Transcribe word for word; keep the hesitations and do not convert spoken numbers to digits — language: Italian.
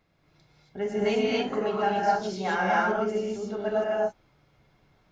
Presidente del Comitato Siciliano dell'Istituto per la